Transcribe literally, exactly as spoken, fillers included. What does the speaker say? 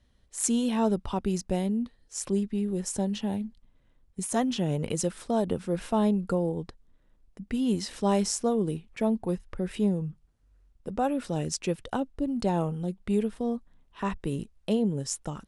See how the poppies bend, sleepy with sunshine? The sunshine is a flood of refined gold. The bees fly slowly, drunk with perfume. The butterflies drift up and down like beautiful, happy, aimless thoughts.